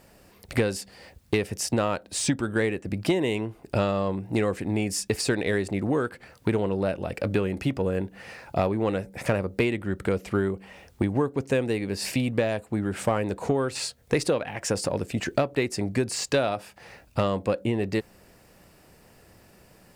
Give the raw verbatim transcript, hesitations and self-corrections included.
Because if it's not super great at the beginning, um, you know, if it needs, if certain areas need work, we don't want to let like a billion people in. Uh, we want to kind of have a beta group go through. We work with them. They give us feedback. We refine the course. They still have access to all the future updates and good stuff, um, but in addition.